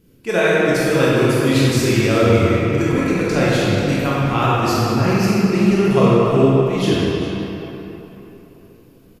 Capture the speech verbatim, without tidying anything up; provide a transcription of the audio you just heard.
G'day, it's Phil Edwards, Vision C E O here, with a quick invitation to become part of this amazing beacon of hope called Vision.